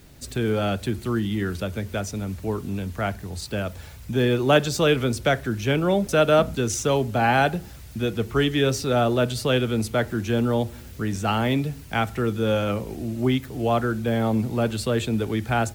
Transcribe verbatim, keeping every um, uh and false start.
to uh, to three years. I think that's an important and practical step. The legislative inspector general setup is so bad that the previous uh, legislative inspector general resigned after the weak, watered-down legislation that we passed